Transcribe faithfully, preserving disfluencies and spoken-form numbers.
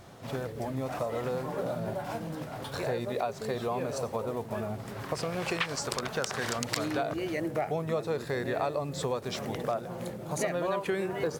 که بنیاد قراره خیری از خیریه هم استفاده بکنن. خواستم ببینم که این استفاده که از خیریه ها میکنن یعنی بنیادهای خیریه الان صحبتش بود. بله خواستم ببینم که این